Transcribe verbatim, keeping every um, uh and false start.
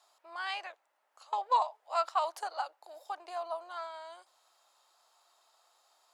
ไม่แต่เขาบอกว่าเขาจะรักกูคนเดียวแล้วนะ